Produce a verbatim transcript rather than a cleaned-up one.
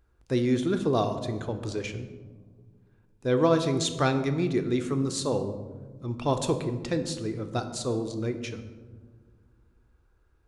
They used little art in composition. Their writing sprang immediately from the soul and partook intensely of that soul's nature.